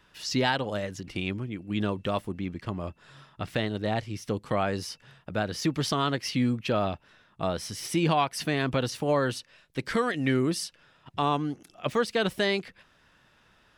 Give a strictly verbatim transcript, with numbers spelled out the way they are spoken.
Seattle adds a team. We know Duff would be become a, a fan of that. He still cries about his Supersonics, huge uh, uh, Seahawks fan. But as far as the current news, um, I first got to thank